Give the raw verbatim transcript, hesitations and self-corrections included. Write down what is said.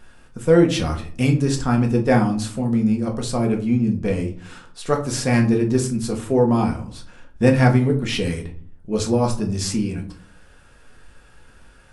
The third shot, aimed this time at the downs forming the upper side of Union Bay, struck the sand at a distance of four miles, then having ricocheted, was lost in the sea.